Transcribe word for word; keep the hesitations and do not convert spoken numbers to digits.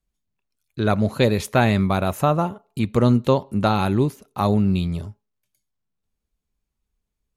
La mujer está embarazada y pronto da a luz a un niño.